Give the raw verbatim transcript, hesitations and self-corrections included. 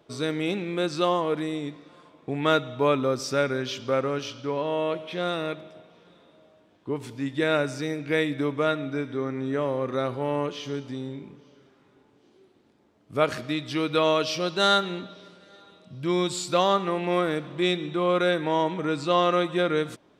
زمین بذارید. اومد بالا سرش براش دعا کرد، گفت دیگه از این قید و بند دنیا رها شدیم. وقتی جدا شدن دوستان و محبین دور امام رضا رو گرفت.